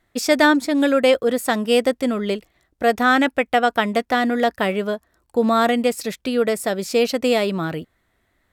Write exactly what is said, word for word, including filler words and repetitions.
വിശദാംശങ്ങളുടെ ഒരു സങ്കേതത്തിനുള്ളിൽ പ്രധാനപ്പെട്ടവ കണ്ടെത്താനുള്ള കഴിവ് കുമാറിന്റെ സൃഷ്ടിയുടെ സവിശേഷതയായി മാറി.